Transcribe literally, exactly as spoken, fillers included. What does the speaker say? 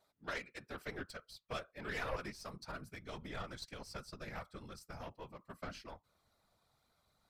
right at their fingertips. But in reality, sometimes they go beyond their skill set, so they have to enlist the help of a professional.